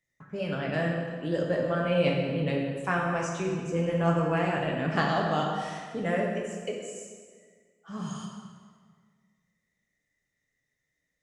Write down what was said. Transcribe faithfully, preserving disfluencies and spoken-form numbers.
happy and I earned a little bit of money and, you know, found my students in another way. I don't know how, but, you know, it's, it's, oh,